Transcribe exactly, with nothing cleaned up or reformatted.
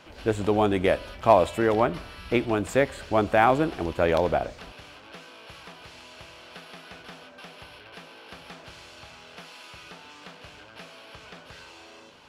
This is the one to get. Call us three oh one, eight one six, one thousand and we'll tell you all about it.